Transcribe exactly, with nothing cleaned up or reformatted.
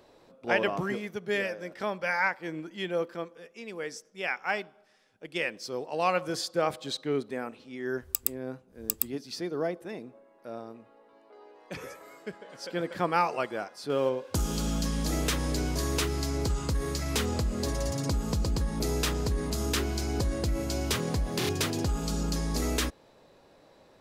I had to breathe a bit yeah, and then come back and, you know, come. Anyways, yeah, I, again, so a lot of this stuff just goes down here, you know, and if you, you say the right thing, um, it's, it's going to come out like that. So.